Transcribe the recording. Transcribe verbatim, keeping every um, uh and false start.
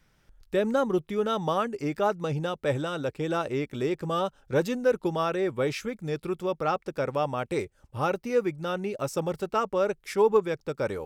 તેમના મૃત્યુના માંડ એકાદ મહિના પહેલાં લખેલા એક લેખમાં રજિન્દર કુમારે વૈશ્વિક નેતૃત્વ પ્રાપ્ત કરવા માટે ભારતીય વિજ્ઞાનની અસમર્થતા પર ક્ષોભ વ્યક્ત કર્યો.